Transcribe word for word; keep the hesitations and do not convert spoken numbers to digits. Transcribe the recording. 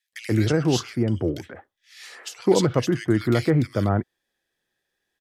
eli resurssien puute. Suomessa pystyi kyllä kehittämään